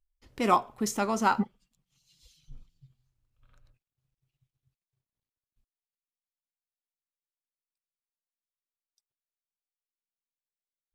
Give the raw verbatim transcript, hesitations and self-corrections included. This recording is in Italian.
Però questa cosa